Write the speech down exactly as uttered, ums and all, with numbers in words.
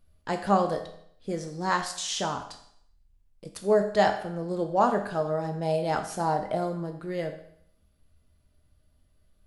I called it his last shot. It's worked up from the little watercolor I made outside El Maghrib.